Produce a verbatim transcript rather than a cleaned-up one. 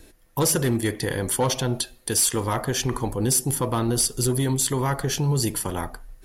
Außerdem wirkte er im Vorstand des Slowakischen Komponistenverbandes sowie im Slowakischen Musikverlag.